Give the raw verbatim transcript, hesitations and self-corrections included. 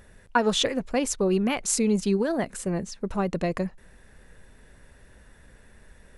"I will show the place where we met soon as you will, Excellence," replied the beggar.